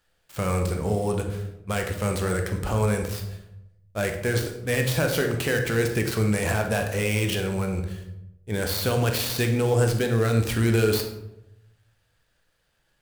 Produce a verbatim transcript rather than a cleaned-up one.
and old microphones where the components, like there's, they just have certain characteristics when they have that age, and when, you know, so much signal has been run through those